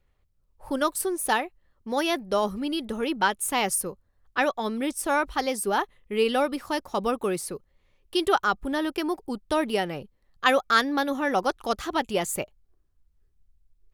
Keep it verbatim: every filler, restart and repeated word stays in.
শুনকচোন ছাৰ, মই ইয়াত দহ মিনিট ধৰি বাট চাই আছো আৰু অমৃতসৰৰ ফালে যোৱা ৰে'লৰ বিষয়ে খবৰ কৰিছো কিন্তু আপোনালোকে মোক উত্তৰ দিয়া নাই আৰু আন মানুহৰ লগত কথা পাতি আছে।